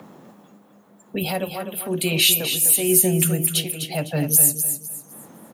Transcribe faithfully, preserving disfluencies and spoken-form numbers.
We had a wonderful dish that was seasoned with chili peppers.